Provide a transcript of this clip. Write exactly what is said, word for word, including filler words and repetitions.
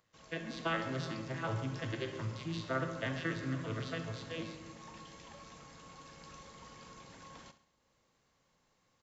Get inspired listening to help you pivot from two startup ventures in the motorcycle space.